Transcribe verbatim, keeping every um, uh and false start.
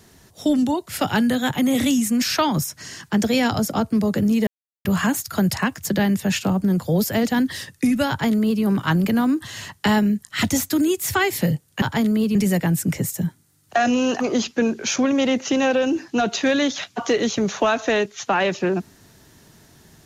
Humbug, für andere eine Riesenchance. Andrea aus Ortenburg in Niedersachsen. Du hast Kontakt zu deinen verstorbenen Großeltern über ein Medium angenommen. Ähm, hattest du nie Zweifel an ein Medium dieser ganzen Kiste? Ähm, ich bin Schulmedizinerin. Natürlich hatte ich im Vorfeld Zweifel.